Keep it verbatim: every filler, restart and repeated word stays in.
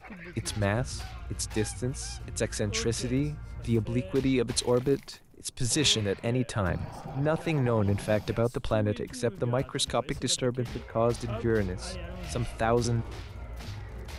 Its mass, its distance, its eccentricity, the obliquity of its orbit, its position at any time. Nothing known, in fact, about the planet except the microscopic disturbance it caused in Uranus some thousand